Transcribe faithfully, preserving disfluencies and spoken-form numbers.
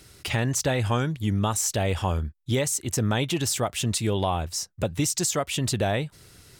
Can stay home, you must stay home. Yes, it's a major disruption to your lives, but this disruption today